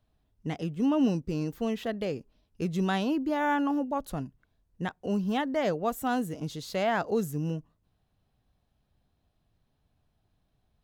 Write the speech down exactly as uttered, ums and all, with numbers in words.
Na edwuma mu mpanyimfo nhwɛ dɛ edwumayɛ biara no ho bɔton na ohia dɛ wɔsanze nhyehyɛe a ozi mu